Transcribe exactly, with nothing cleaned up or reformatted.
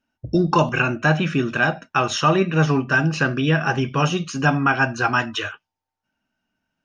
Un cop rentat i filtrat, el sòlid resultant s'envia a dipòsits d'emmagatzematge.